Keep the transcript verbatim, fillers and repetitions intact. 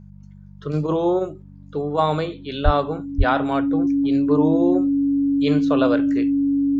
துன்புறோம் துவ்வாமை இல்லாகும் யார்மாட்டும் இன்புறோம் இன்சொலவர்க்கு